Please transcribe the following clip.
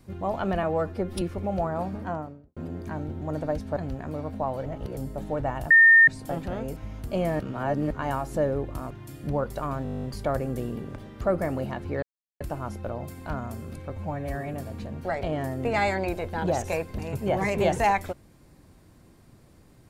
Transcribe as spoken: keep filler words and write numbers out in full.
Well, I mean, I work at Beaufort Memorial. Um, I'm one of the vice presidents. I'm over quality, and before that, I'm a nurse by mm-hmm. trade. And I also um, worked on starting the program we have here at the hospital um, for coronary intervention. Right. And the irony did not yes. escape me. Yes. Right. Yes. Exactly.